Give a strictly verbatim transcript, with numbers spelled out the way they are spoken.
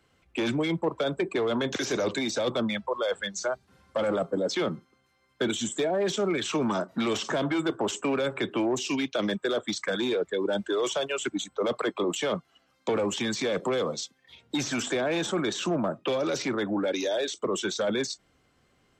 que es muy importante, que obviamente será utilizado también por la defensa para la apelación. Pero si usted a eso le suma los cambios de postura que tuvo súbitamente la Fiscalía, que durante dos años solicitó la precaución por ausencia de pruebas, y si usted a eso le suma todas las irregularidades procesales